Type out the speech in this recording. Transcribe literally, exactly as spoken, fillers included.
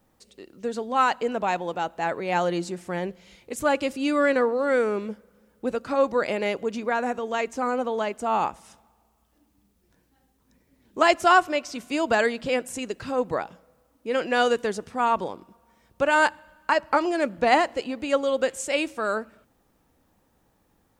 There's a lot in the Bible about that. Reality is your friend. It's like if you were in a room with a cobra in it, would you rather have the lights on or the lights off? Lights off makes you feel better. You can't see the cobra. You don't know that there's a problem. But I, I, I'm going to bet that you'd be a little bit safer